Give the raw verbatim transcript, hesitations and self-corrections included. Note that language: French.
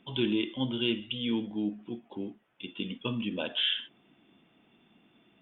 Le Bordelais André Biogo Poko est élu homme du match.